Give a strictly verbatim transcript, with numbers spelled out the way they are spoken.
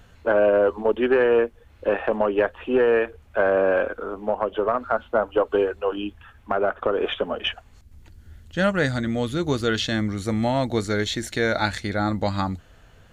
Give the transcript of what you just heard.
مدیر حمایتی مهاجران هستم یا به نوعی مددکار اجتماعیشم. جناب ریحانی، موضوع گزارش امروز ما گزارشی است که اخیراً با هم